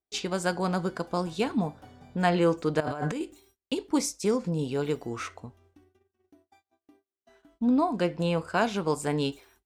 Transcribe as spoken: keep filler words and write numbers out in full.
овечьего загона выкопал яму, налил туда воды и пустил в нее лягушку. Много дней ухаживал за ней,